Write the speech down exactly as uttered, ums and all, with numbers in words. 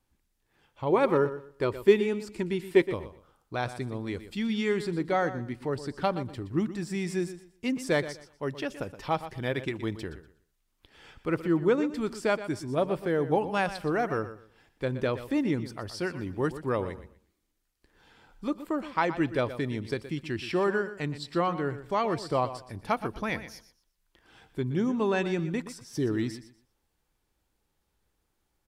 However, delphiniums can be fickle, lasting only a few years in the garden before succumbing to root diseases, insects, or just a tough Connecticut winter. But if you're willing to accept this love affair won't last forever, then delphiniums are certainly worth growing. Look for hybrid delphiniums that feature shorter and stronger flower stalks and tougher plants. The new Millennium Mix series